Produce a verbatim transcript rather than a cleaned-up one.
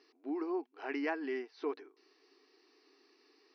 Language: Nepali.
बुढो घडियालले सोध्यो।